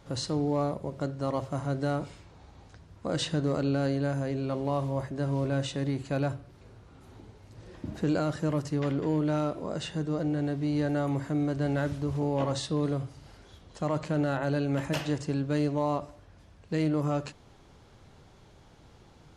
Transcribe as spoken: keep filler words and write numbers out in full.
فسوى وقدر فهدى وأشهد أن لا إله إلا الله وحده لا شريك له في الآخرة والأولى وأشهد أن نبينا محمدا عبده ورسوله تركنا على المحجة البيضاء ليلها